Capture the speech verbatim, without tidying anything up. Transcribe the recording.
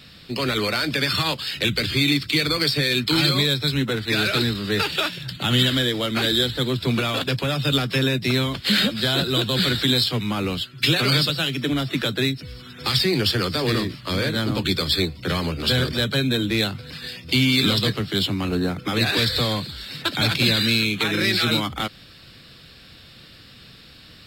Con Alborán, te he dejado el perfil izquierdo, que es el tuyo. Ah, mira, este es mi perfil, claro. Este es mi perfil. A mí ya me da igual, mira, yo estoy acostumbrado. Después de hacer la tele, tío, ya los dos perfiles son malos. Claro. Lo que pasa es que aquí tengo una cicatriz. Ah, sí, no se nota, bueno, sí, a ver, no. un poquito, sí, pero vamos, no de, se nota. Depende del día. Y los, los dos que... perfiles son malos ya. Me habéis puesto aquí a mí, queridísimo...